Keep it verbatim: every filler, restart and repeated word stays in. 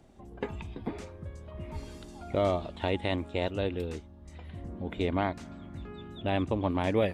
ก็ใช้แทนแก๊สเลยเลยโอเคมากได้น้ำส้มผลไม้ด้วย